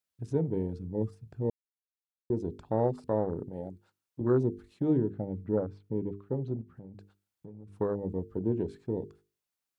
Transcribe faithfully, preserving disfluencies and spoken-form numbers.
Simbe is a most appealing. He is a tall, stalwart man who wears a peculiar kind of dress made of crimson print in the form of a prodigious kilt.